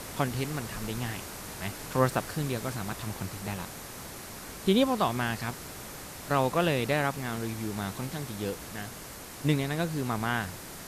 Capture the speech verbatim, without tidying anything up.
คอนเทนต์มันทำได้ง่ายนะโทรศัพท์เครื่องเดียวก็สามารถทำคอนเทนต์ได้ละทีนี้พอต่อมาครับเราก็เลยได้รับงานรีวิวมาค่อนข้างจะเยอะนะหนึ่งในนั้นก็คือมาม่า